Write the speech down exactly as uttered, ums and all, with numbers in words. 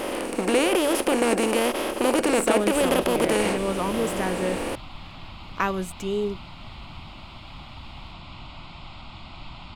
Blade use பண்ணாதீங்க. முகத்துல பட்டு வென்ற போகுது. It was almost as if I was deemed